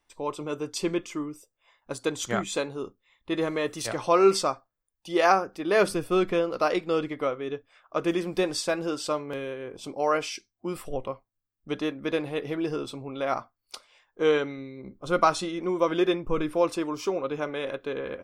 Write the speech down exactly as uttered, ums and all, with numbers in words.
kort, som hedder The Timid Truth. Altså den sky ja. sandhed. Det er det her med, at de skal ja. holde sig. De er det laveste i fødekæden, og der er ikke noget, de kan gøre ved det. Og det er ligesom den sandhed, som, øh, som Orash udfordrer ved den, ved den hemmelighed, som hun lærer. Øhm, og så vil jeg bare sige, nu var vi lidt inde på det i forhold til evolution, og det her med, at, øh,